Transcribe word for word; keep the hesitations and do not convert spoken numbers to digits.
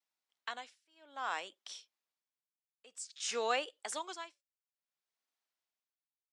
And I feel like it's joy. As long as I